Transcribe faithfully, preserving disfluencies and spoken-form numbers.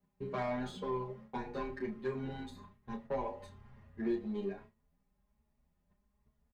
par un sort pendant que deux monstres emportent Ludmilla.